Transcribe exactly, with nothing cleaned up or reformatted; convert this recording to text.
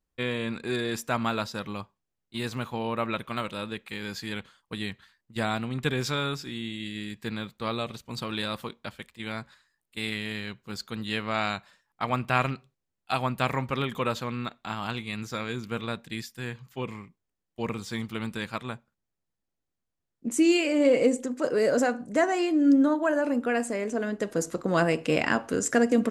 eh, eh, está mal hacerlo. Y es mejor hablar con la verdad de que decir, oye, ya no me interesas y tener toda la responsabilidad afo- afectiva que pues conlleva aguantar, aguantar romperle el corazón a alguien, ¿sabes? Verla triste por, por simplemente dejarla. Sí, eh, este, pu- eh, o sea, ya de ahí no guardar rencor hacia él, solamente pues fue como de que, ah, pues cada quien